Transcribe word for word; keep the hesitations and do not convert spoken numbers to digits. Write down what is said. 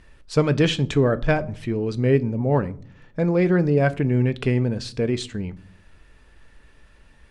Some addition to our patent fuel was made in the morning, and later in the afternoon it came in a steady stream.